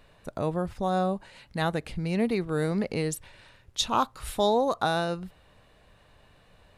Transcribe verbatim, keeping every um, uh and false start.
overflow. Now the community room is chock full of